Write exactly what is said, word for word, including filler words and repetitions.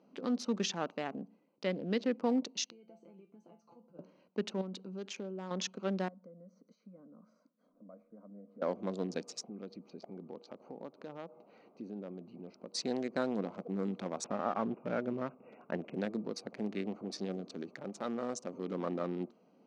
und zugeschaut werden. Denn im Mittelpunkt steht das Erlebnis als Gruppe, betont Virtual Lounge-Gründer Dennis Schianow. Zum Beispiel haben wir hier auch mal so einen sechzigsten oder siebzigsten Geburtstag vor Ort gehabt. Die sind dann mit Dino spazieren gegangen oder hatten ein Unterwasserabenteuer gemacht. Ein Kindergeburtstag hingegen funktioniert natürlich ganz anders. Da würde man dann